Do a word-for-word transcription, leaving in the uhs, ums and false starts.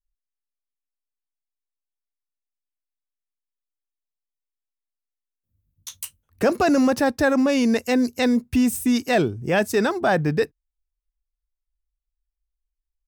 Kamfanin matatar mai na N N P C L ya ce nan ba da daɗewa